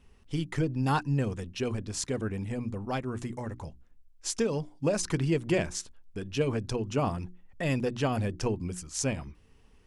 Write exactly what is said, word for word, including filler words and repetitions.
He could not know that Joe had discovered in him the writer of the article. Still, less could he have guessed that Joe had told John, and that John had told Missus Sam.